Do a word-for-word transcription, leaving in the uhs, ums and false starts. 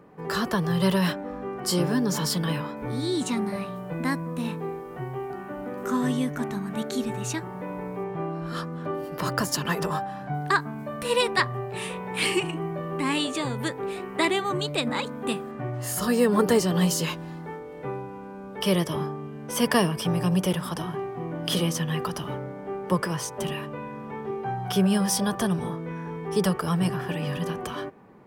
肩濡れる。自分の差しなよ。いいじゃない。だってこういうこともできるでしょ。バカじゃないの。あ、照れた。大丈夫、誰も見てないって。そういう問題じゃないし。けれど世界は君が見てるほど綺麗じゃないことを僕は知ってる。君を失ったのもひどく雨が降る夜だった。